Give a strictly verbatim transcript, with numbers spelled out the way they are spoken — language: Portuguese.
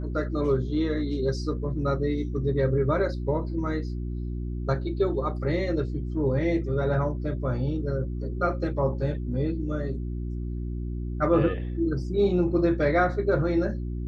com tecnologia e essas oportunidades aí poderiam abrir várias portas, mas daqui que eu aprenda, fico fluente, vai levar um tempo ainda, tem que dar tempo ao tempo mesmo, mas acaba é. assim, não poder pegar, fica ruim, né?